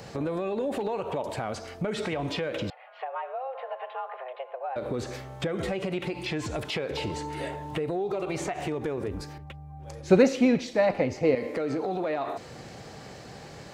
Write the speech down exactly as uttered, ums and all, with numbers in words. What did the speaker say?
And there were an awful lot of clock towers, mostly on churches. So my role to the photographer who did the work was, don't take any pictures of churches. They've all got to be secular buildings. So this huge staircase here goes all the way up.